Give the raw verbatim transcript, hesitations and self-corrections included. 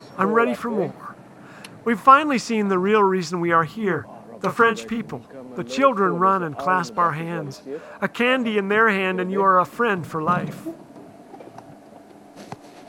I'm ready for more. We've finally seen the real reason we are here, the French people. The children run and clasp our hands, a candy in their hand, and you are a friend for life.